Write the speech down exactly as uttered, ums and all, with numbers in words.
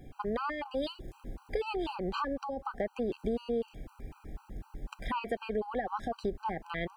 ได้ก็ยังเห็นทำตัวปกติดีใครจะไปรู้แหละว่าเขาคิดแบบนั้น